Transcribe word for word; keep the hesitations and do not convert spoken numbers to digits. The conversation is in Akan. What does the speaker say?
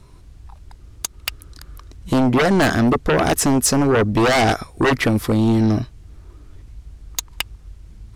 Ndua na ambepo atenten wɔ bea a wetwa mfonyin no.